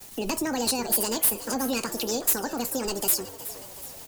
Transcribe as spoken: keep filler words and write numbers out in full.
Le bâtiment voyageur et ses annexes, revendus à un particulier, sont reconvertis en habitation.